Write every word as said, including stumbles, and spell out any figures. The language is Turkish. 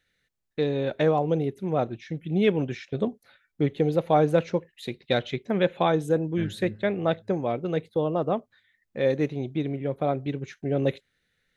e, ev alma niyetim vardı. Çünkü niye bunu düşünüyordum? Ülkemizde faizler çok yüksekti gerçekten ve faizlerin bu Hı hı. yüksekken nakitim vardı. Nakit olan adam e, dediğim gibi bir milyon falan, bir buçuk milyon nakit